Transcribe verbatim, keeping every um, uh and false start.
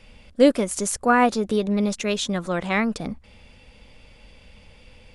Lucas disquieted the administration of Lord Harrington.